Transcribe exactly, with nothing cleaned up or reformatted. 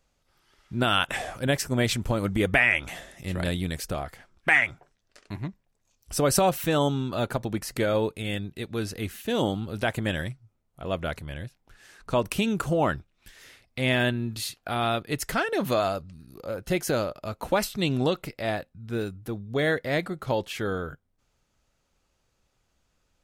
not. An exclamation point would be a bang in right. uh, Unix talk. Bang! Mm-hmm. So I saw a film a couple weeks ago, and it was a film, a documentary. I love documentaries, called King Corn. And uh, it's kind of a, uh, takes a, a questioning look at the the where agriculture